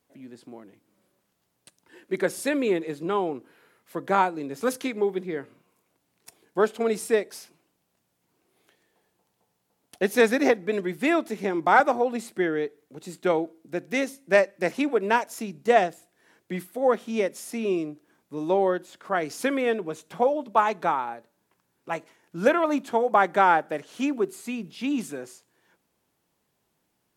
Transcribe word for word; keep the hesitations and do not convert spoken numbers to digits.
for you this morning. Because Simeon is known for godliness. Let's keep moving here. Verse twenty-six. It says, it had been revealed to him by the Holy Spirit, which is dope, that this that, that he would not see death before he had seen the Lord's Christ. Simeon was told by God, like literally told by God, that he would see Jesus